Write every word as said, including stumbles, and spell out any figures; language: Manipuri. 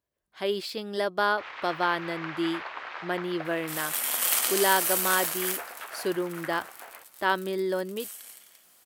ꯍꯩꯁꯤꯡꯂꯕ ꯄꯥꯚꯥꯅꯟꯗꯤ ꯃꯨꯅꯤꯋꯔꯅ ꯎꯂꯒꯃꯗꯤ ꯁꯨꯔꯨꯡꯗ ꯇꯥꯃꯤꯜ ꯂꯣꯟꯃꯤꯠ